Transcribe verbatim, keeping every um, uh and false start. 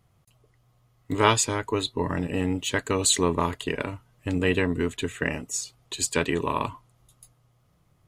Vasak was born in Czechoslovakia and later moved to France to study law.